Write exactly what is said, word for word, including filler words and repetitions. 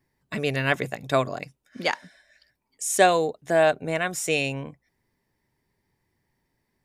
I mean, in everything, totally. Yeah. So the man I'm seeing